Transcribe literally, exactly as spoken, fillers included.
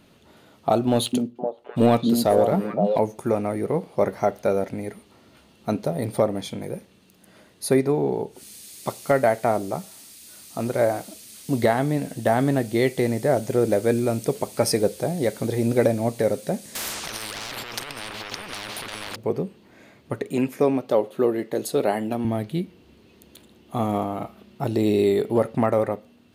Almost ಮೂವತ್ತು ಸಾವಿರ ಔಟ್ಫ್ಲೋನ ಇವರು ಹೊರಗೆ ಹಾಕ್ತಾ ಇದ್ದಾರೆ ನೀರು ಅಂತ ಇನ್ಫಾರ್ಮೇಷನ್ ಇದೆ. ಸೊ ಇದು ಪಕ್ಕಾ ಡಾಟಾ ಅಲ್ಲ, ಅಂದರೆ ಡ್ಯಾಮಿನ ಡ್ಯಾಮಿನ ಗೇಟ್ ಏನಿದೆ ಅದರ ಲೆವೆಲ್ ಅಂತೂ ಪಕ್ಕ ಸಿಗುತ್ತೆ, ಯಾಕಂದರೆ ಹಿಂದ್ಗಡೆ ನೋಟ್ ಇರುತ್ತೆ ಇರ್ಬೋದು. ಬಟ್ ಇನ್ಫ್ಲೋ ಮತ್ತು ಔಟ್ಫ್ಲೋ ಡೀಟೇಲ್ಸು ರ್ಯಾಂಡಮ್ ಆಗಿ ಅಲ್ಲಿ ವರ್ಕ್ ಮಾಡೋರ